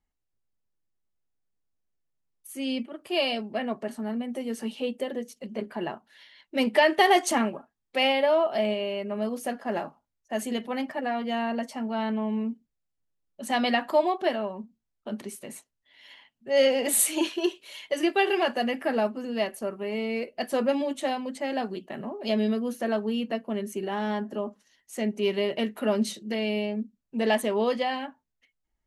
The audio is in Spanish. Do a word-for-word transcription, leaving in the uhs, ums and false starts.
Sí, porque, bueno, personalmente yo soy hater de ch- del calado. Me encanta la changua, pero eh, no me gusta el calado. O sea, si le ponen calado ya la changua no... O sea, me la como, pero con tristeza. Eh, sí, es que para rematar el calado pues le absorbe, absorbe mucha, mucha del agüita, ¿no? Y a mí me gusta la agüita con el cilantro, sentir el, el crunch de, de la cebolla.